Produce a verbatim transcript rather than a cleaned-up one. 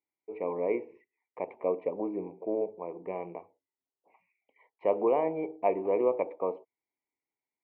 cha urais katika uchaguzi mkuu wa Uganda. Chagulanyi alizaliwa katika